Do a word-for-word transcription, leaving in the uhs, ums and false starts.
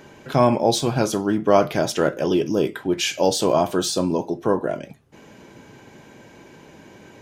Entercom also has a rebroadcaster at Elliott Lake, which also offers some local programming.